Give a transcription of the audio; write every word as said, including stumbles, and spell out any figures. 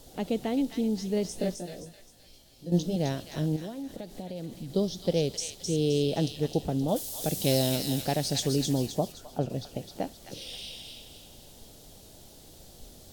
Aquest any quins drets tractareu? Doncs mira, enguany tractarem dos drets que ens preocupen molt perquè encara s'ha assolit molt poc al respecte.